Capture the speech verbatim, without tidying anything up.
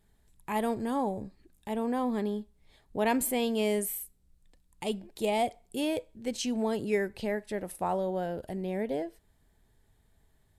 I don't know. I don't know, honey. What I'm saying is, I get it that you want your character to follow a, a narrative,